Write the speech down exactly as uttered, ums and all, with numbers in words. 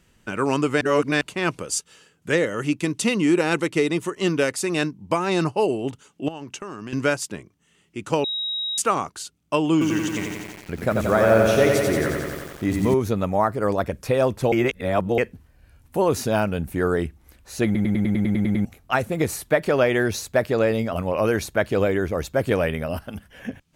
on the Vanderogna campus. There, he continued advocating for indexing and buy and hold long-term investing. He called stocks a loser's game. It comes right out of Shakespeare. These moves in the market are like a tale-told elbow, full of sound and fury. I think it's speculators speculating on what other speculators are speculating on.